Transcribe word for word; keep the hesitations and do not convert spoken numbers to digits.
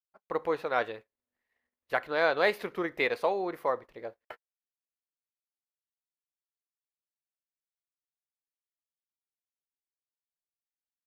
proporcionar, já. Já que não é, não é a estrutura inteira, é só o uniforme, tá ligado?